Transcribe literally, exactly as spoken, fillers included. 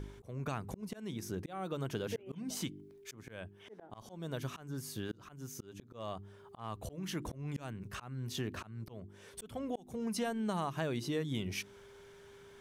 空间空间的意思。第二个呢指的是음식，是不是？是的。啊，后面呢是汉字词，汉字词这个啊，空是公园，感是感动，所以通过空间呢，还有一些饮食。